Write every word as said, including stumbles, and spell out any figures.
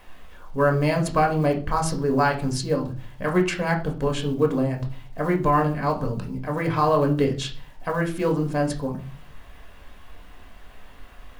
Where a man's body might possibly lie concealed, every tract of bush and woodland, every barn and outbuilding, every hollow and ditch, every field and fence corner.